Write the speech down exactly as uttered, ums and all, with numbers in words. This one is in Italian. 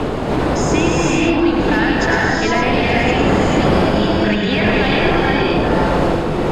Se siamo in Francia e la